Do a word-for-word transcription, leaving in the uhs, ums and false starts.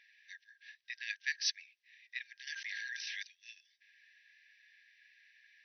Did not vex me, it would not be heard through the wall.